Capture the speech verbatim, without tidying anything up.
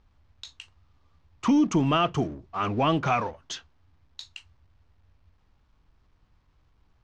Two tomato and one carrot.